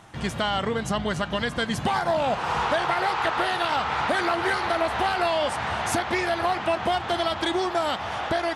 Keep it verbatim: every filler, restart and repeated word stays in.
Aquí está Rubén Sambueza con este disparo. El balón que pega en la unión de los palos. Se pide el gol por parte de la tribuna, pero